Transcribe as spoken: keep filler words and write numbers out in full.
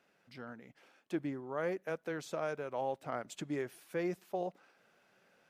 journey, to be right at their side at all times, to be a faithful